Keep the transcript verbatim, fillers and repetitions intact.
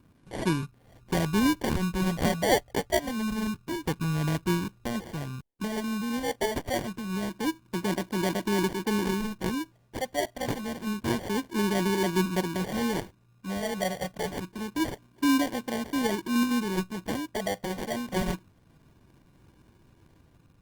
C. Jadi, kemampuan obat akan menurun untuk menghadapi pasien. Dan bila pasien itu jatuh, pejabat-pejabat medis itu mengumumkan kata prosedur invasif menjadi lebih berbahaya, mulai dari operasi kritis hingga operasi yang umum dilakukan pada pasien berat.